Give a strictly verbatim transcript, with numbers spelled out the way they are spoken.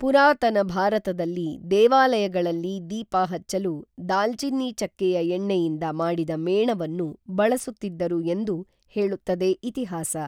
ಪುರಾತನ ಭಾರತದಲ್ಲಿ ದೇವಾಲಯಗಳಲ್ಲಿ ದೀಪ ಹಚ್ಚಲು ದಾಲ್ಚಿನ್ನಿ ಚಕ್ಕೆಯ ಎಣ್ಣೆಯಿಂದ ಮಾಡಿದ ಮೇಣವನ್ನು ಬಳಸುತ್ತಿದ್ದರು ಎಂದು ಹೇಳುತ್ತದೆ ಇತಿಹಾಸ.